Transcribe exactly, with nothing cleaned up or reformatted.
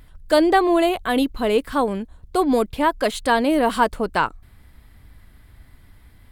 कंदमुळे आणि फळे खाऊन तो मोठ्या कष्टाने रहात होता.